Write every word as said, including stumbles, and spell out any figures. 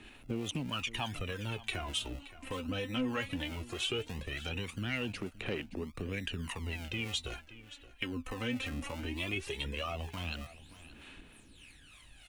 There was not much comfort in that counsel, for it made no reckoning with the certainty that if marriage with Kate would prevent him from being Deemster, it would prevent him from being anything in the Isle of Man.